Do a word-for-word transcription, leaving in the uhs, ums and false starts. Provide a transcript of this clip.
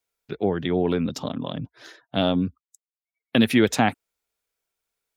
already all in the timeline. Um, and if you attack